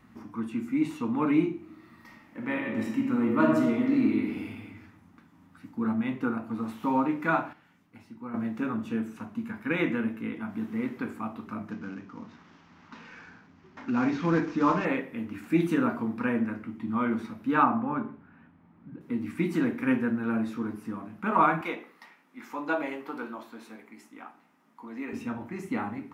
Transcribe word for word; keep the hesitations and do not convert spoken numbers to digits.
fu crocifisso, morì, e beh, è descritto dai Vangeli, sicuramente è una cosa storica e sicuramente non c'è fatica a credere che abbia detto e fatto tante belle cose. La risurrezione è difficile da comprendere, tutti noi lo sappiamo, è difficile credere nella risurrezione, però anche il fondamento del nostro essere cristiani. Come dire, siamo cristiani